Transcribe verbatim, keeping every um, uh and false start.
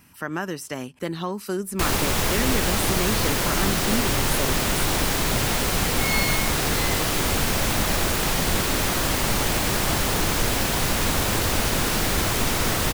for Mother's Day, then Whole Foods Market. They're your destination for unbeatable savings.